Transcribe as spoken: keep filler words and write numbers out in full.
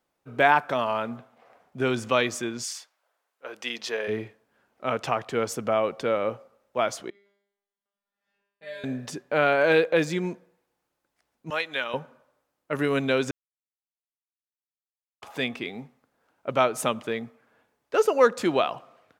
back on those vices uh, D J uh, talked to us about uh, last week. And uh, as you might know, everyone knows that thinking about something doesn't work too well.